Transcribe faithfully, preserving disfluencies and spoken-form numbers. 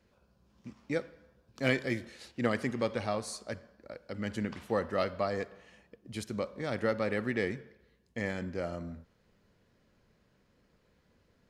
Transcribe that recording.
Yep. And I, I you know, I think about the house. I, I've mentioned it before. I drive by it just about, yeah, I drive by it every day. And, um,